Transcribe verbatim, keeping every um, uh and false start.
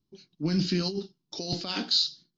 Winfield, Colfax,